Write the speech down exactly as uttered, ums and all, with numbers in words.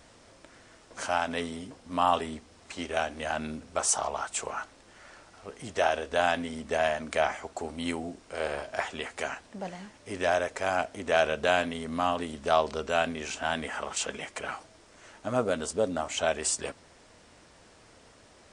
خانەی ماڵی پیرانیان بە ساڵاچوان ئیدارەدانی دایەنگا حکومی و ئەهلەکان ئیدارەکە ئیدارەدانی ماڵی داڵدەدانی ژنانی هەڕەشە لێکراو ئەمە بە نسبەت ناو شاری سلێم